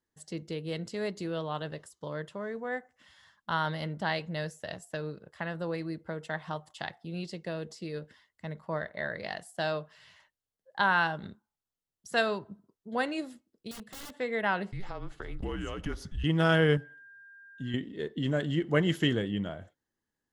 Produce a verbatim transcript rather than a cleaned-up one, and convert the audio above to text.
to dig into it, do a lot of exploratory work um, and diagnosis. So kind of the way we approach our health check, you need to go to kind of core areas. So, um, so when you've, you kind of figured out if you have a fragrance. Well, yeah, I guess, you know, you, you know, you, when you feel it, you know.